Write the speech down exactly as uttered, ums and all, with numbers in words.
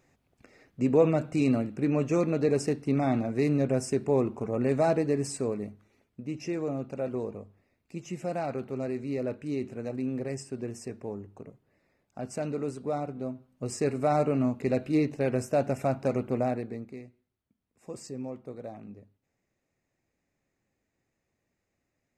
Di buon mattino, il primo giorno della settimana, vennero al sepolcro, levare del sole. Dicevano tra loro: chi ci farà rotolare via la pietra dall'ingresso del sepolcro? Alzando lo sguardo, osservarono che la pietra era stata fatta rotolare benché fosse molto grande.